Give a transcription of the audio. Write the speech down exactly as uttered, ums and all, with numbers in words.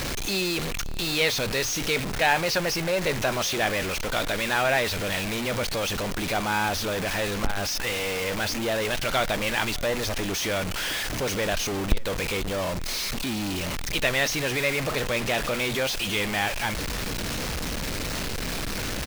Y, y eso, entonces sí que cada mes o mes y medio intentamos ir a verlos, pero claro, también ahora eso, con el niño pues todo se complica más, lo de viajar es más, eh, más liada y más, pero claro, también a mis padres les hace ilusión pues ver a su nieto pequeño y, y también así nos viene bien porque se pueden quedar con ellos y yo irme a, a